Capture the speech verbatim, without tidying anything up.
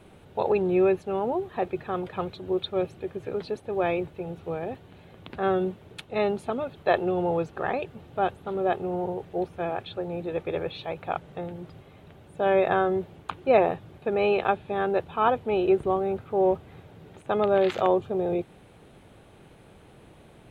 what we knew as normal had become comfortable to us because it was just the way things were. Um, and some of that normal was great, but some of that normal also actually needed a bit of a shake-up. And so, um, yeah, for me, I've found that part of me is longing for some of those old familiar